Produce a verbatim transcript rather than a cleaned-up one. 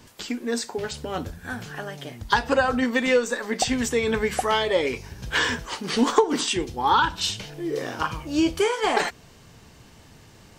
Cuteness correspondent. Oh, I like it. I put out new videos every Tuesday and every Friday. Won't you watch? Yeah. You did it!